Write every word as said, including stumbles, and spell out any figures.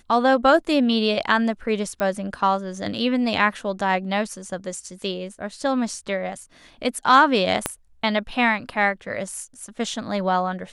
Although both the immediate and the predisposing causes and even the actual diagnosis of this disease are still mysterious, its obvious and apparent character is sufficiently well understood.